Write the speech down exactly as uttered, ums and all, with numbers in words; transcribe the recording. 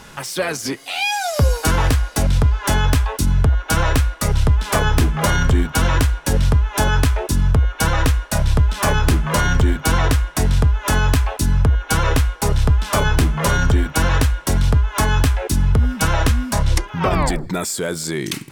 На связи. Бандит на связи.